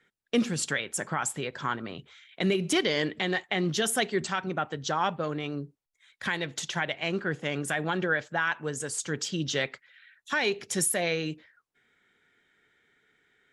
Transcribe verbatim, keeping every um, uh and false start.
interest rates across the economy. And they didn't. And, and just like you're talking about the jawboning kind of to try to anchor things, I wonder if that was a strategic hike to say,